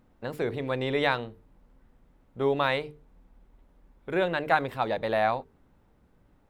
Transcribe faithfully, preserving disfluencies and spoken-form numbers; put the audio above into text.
หนังสือพิมพ์วันนี้หรือยังดูไหมเรื่องนั้นกลายเป็นข่าวใหญ่ไปแล้ว